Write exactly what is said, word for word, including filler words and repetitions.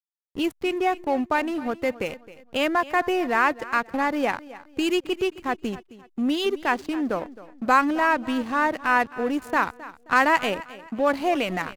East India company ᱦᱚᱛᱮᱛᱮ ᱮᱢ ᱟᱠᱟᱫᱮ ᱨᱟᱡᱽ ᱟᱠᱷᱲᱟ ᱨᱮᱭᱟᱜ ᱛᱤᱨᱤᱠᱤᱴᱤ ᱠᱷᱟᱹᱛᱤᱨ ᱢᱤᱨ ᱠᱟᱥᱤᱢ ᱫᱚ ᱵᱟᱝᱞᱟ, ᱵᱤᱦᱟᱨ ᱟᱨ ᱳᱲᱤᱥᱟ ᱟᱲᱟᱜ ᱮ ᱵᱚᱲᱦᱮ ᱞᱮᱱᱟ ᱾